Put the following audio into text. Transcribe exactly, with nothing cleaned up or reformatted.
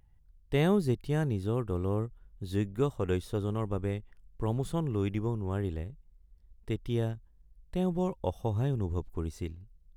তেওঁ যেতিয়া নিজৰ দলৰ যোগ্য সদস্যজনৰ বাবে প্ৰমোচন লৈ দিব নোৱাৰিলে তেতিয়া তেওঁ বৰ অসহায় অনুভৱ কৰিছিল।